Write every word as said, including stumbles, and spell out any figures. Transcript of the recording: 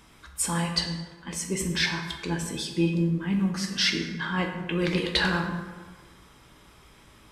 Zeiten, als Wissenschaftler sich wegen Meinungsverschiedenheiten duelliert haben.